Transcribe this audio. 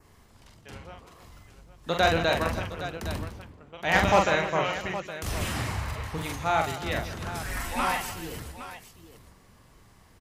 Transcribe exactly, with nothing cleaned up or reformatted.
Don't die, don't die, don't die, don't die. I have force, I have force. กูยิงพลาดไอ้เหี้ย